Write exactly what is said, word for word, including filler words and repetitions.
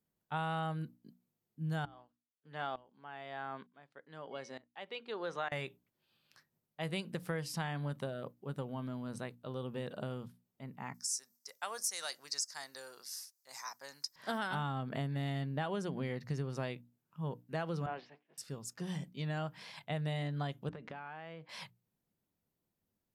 Um, no, no, my um, my fir- no, it wasn't. I think it was like, I think the first time with a with a woman was like a little bit of an accident. I would say like we just kind of it happened. Uh-huh. Um, and then that wasn't weird because it was like, oh, that was when I was just like, this feels good, you know. And then like with a guy.